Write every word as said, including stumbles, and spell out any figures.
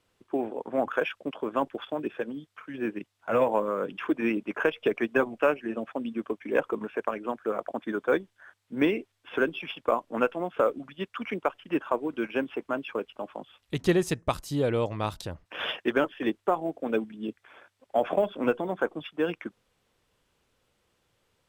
les pauvres vont en crèche contre vingt pour cent des familles plus aisées. Alors, euh, il faut des, des crèches qui accueillent davantage les enfants de milieux populaires, comme le fait par exemple Apprenti d'Auteuil, mais cela ne suffit pas. On a tendance à oublier toute une partie des travaux de James Heckman sur la petite enfance. Et quelle est cette partie alors, Marc ? Eh bien, c'est les parents qu'on a oubliés. En France, on a tendance à considérer que